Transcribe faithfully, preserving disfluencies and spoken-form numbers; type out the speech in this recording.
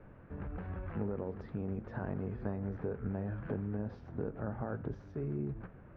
little teeny tiny things that may have been missed that are hard to see.